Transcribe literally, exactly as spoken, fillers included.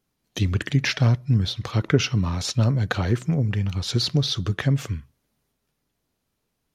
Die Mitgliedstaaten müssen praktische Maßnahmen ergreifen, um den Rassismus zu bekämpfen.